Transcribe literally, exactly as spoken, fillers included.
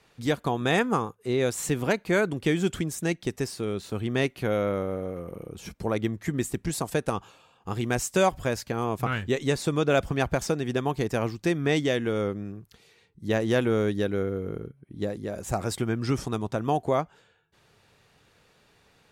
Gear quand même. Et euh, c'est vrai que donc il y a eu The Twin Snake qui était ce, ce remake euh, pour la GameCube, mais c'était plus en fait un, un remaster presque. Hein. Enfin, il ouais. y, y a ce mode à la première personne évidemment qui a été rajouté, mais il y a le, il y a, y a le, il y a le, il y a, y a, ça reste le même jeu fondamentalement quoi.